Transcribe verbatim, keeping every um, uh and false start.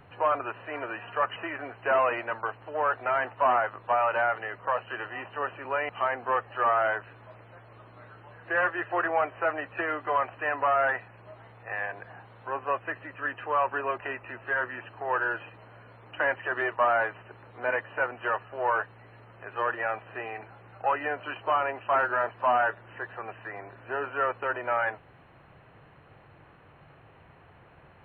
Respond to the scene of the structure. Seasons Deli, number four nine five, Violet Avenue, cross street of East Dorsey Lane, Pinebrook Drive. Fairview forty-one seventy-two, go on standby, and Roosevelt sixty-three twelve, relocate to Fairview's quarters. Transcare be advised, Medic seven oh four is already on scene. All units responding, fire ground five, six on the scene, zero zero thirty-nine.